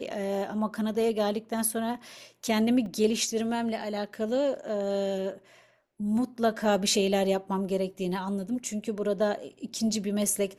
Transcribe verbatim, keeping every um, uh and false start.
Eee, ama Kanada'ya geldikten sonra kendimi geliştirmemle alakalı eee, mutlaka bir şeyler yapmam gerektiğini anladım. Çünkü burada ikinci bir meslek